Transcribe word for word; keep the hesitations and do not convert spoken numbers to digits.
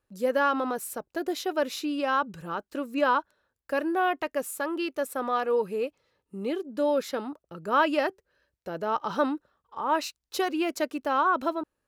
यदा मम सप्तदश वर्षीया भ्रातृव्या कर्नाटकसङ्गीतसमारोहे निर्दोषम् अगायत् तदा अहम् आश्चर्यचकिता अभवम्।